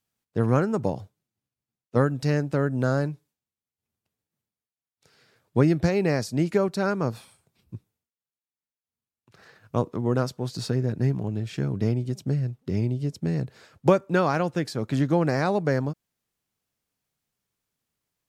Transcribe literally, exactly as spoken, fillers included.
They're running the ball. Third and ten, third and nine. William Payne asked, Nico time of... Oh, we're not supposed to say that name on this show. Danny gets mad. Danny gets mad. But no, I don't think so, because you're going to Alabama.